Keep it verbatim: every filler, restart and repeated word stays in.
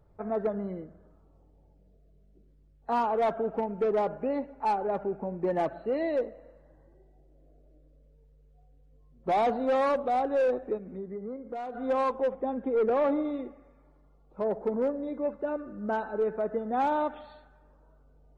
نجمی اعرفکم بربه اعرفکم بنفسه. بعضی ها بله میبینین بعضی ها گفتن که الهی تا کنون میگفتم معرفت نفس